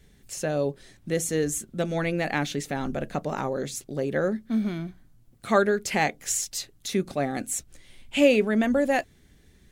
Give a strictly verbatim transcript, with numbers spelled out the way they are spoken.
So this is the morning that Ashley's found, but a couple hours later, mm-hmm. Carter texts to Clarence, hey, remember that